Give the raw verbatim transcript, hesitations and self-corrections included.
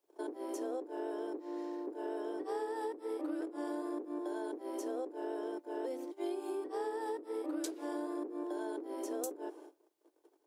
little girl, girl, I grew up a little girl, girl with dreams. I grew up a little girl.